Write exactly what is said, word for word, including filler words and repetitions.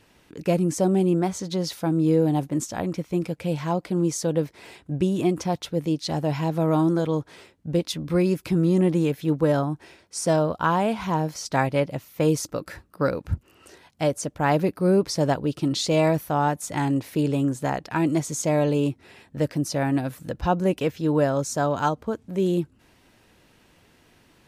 getting so many messages from you, and I've been starting to think, okay, how can we sort of be in touch with each other, have our own little Bitch Breathe community, if you will. So I have started a Facebook group. It's a private group so that we can share thoughts and feelings that aren't necessarily the concern of the public, if you will. So I'll put the